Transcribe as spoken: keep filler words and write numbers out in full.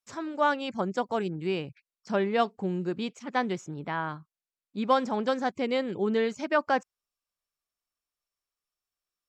섬광이 번쩍거린 뒤 전력 공급이 차단됐습니다. 이번 정전 사태는 오늘 새벽까지